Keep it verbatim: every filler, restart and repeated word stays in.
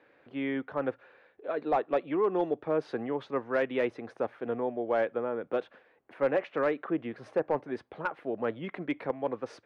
You kind of, like, like you're a normal person, you're sort of radiating stuff in a normal way at the moment, but for an extra eight quid, you can step onto this platform where you can become one of the